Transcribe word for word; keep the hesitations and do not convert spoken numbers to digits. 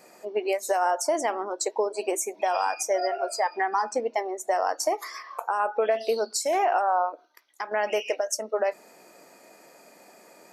Ingredients দেওয়া আছে, যেমন হচ্ছে কোজিক অ্যাসিড দেওয়া আছে, দেন হচ্ছে আপনার মাল্টিভিটামিনস দেওয়া আছে। প্রোডাক্টটি হচ্ছে আপনারা দেখতে পাচ্ছেন প্রোডাক্ট